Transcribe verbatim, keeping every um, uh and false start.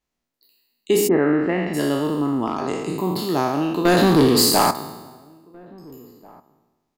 Essi erano esenti dal lavoro manuale e controllavano il governo dello Stato.